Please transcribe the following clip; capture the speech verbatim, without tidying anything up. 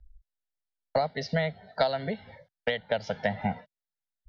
और आप इसमें कॉलम भी क्रिएट कर सकते हैं।